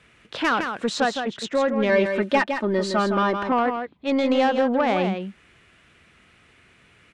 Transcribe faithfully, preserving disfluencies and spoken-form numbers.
count for such extraordinary forgetfulness on my part in any other way.